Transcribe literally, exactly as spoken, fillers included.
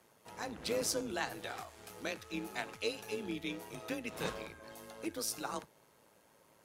And Jason Landau met in an A A meeting in twenty thirteen. It was love.